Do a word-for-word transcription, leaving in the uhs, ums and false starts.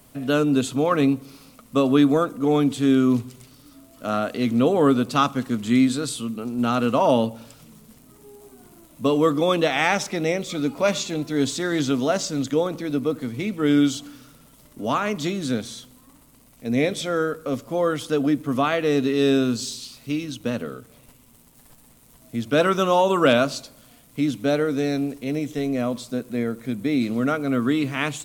done this morning, but we weren't going to uh, ignore the topic of Jesus, not at all. But we're going to ask and answer the question through a series of lessons going through the book of Hebrews, why Jesus? And the answer, of course, that we provided is He's better. He's better than all the rest. He's better than anything else that there could be. And we're not going to rehash